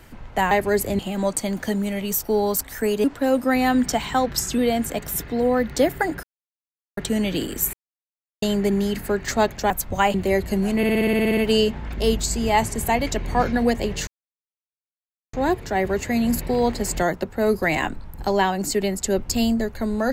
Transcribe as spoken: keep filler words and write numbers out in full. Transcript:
Divers in Hamilton Community Schools created a program to help students explore different opportunities. Seeing the need for truck drivers in their community, H C S decided to partner with a truck driver training school to start the program, allowing students to obtain their commercial